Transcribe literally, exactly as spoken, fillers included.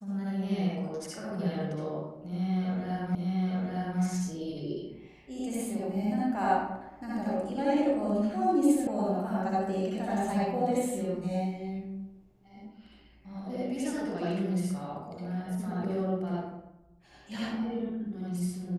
そんなにね、こう近くにあるとね、うらやね、羨ましい。いいですよね。なんか、なんだろう、いわゆるこう日本に住む方の感覚で行けたら最高ですよね。ねあ、え、ビザとかいるんですか？国内、まあ、ヨーロッパいや、のに住む